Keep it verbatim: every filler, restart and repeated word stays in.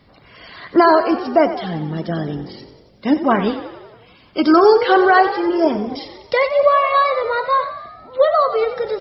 Now, it's bedtime, my darlings. Don't worry. It'll all come right in the end. Don't you worry either, Mother. We'll all be as good as